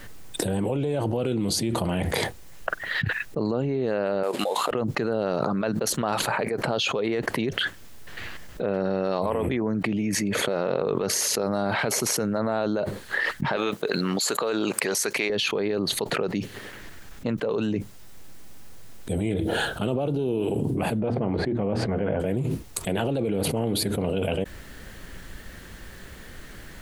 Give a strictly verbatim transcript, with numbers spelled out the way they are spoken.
تمام، قول لي ايه اخبار الموسيقى معاك؟ والله آه، مؤخرا كده عمال بسمع في حاجات عشوائية كتير، آه، مم. عربي وانجليزي. فبس انا حاسس ان انا لا، حابب الموسيقى الكلاسيكية شوية الفترة دي. انت قول لي. جميل. انا برضو بحب اسمع موسيقى بس من غير اغاني، يعني اغلب اللي بسمعه موسيقى من غير اغاني.